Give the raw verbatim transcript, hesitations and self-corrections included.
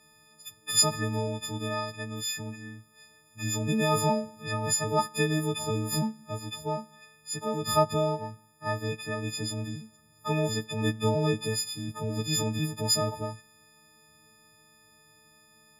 Simplement trouver un la notion du, du zombie avant, j'aimerais savoir quel est votre vous, à vous trois. C'est quoi votre rapport avec euh, l'effet zombie? Comment vous êtes tombé dedans et qu'est-ce qui, quand on vous dit zombie, vous pensez à quoi?